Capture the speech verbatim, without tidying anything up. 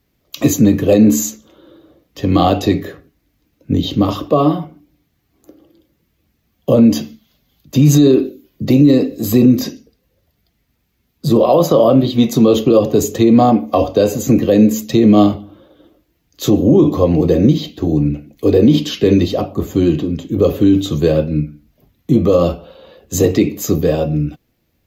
ist eine Grenzthematik nicht machbar. Und diese Dinge sind so außerordentlich wie zum Beispiel auch das Thema, auch das ist ein Grenzthema, zur Ruhe kommen oder nicht tun oder nicht ständig abgefüllt und überfüllt zu werden, übersättigt zu werden.